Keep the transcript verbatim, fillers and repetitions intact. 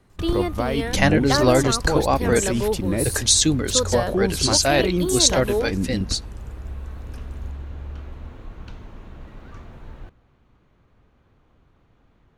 Canada's largest cooperative, the Consumers Cooperative Society, was started by Finns.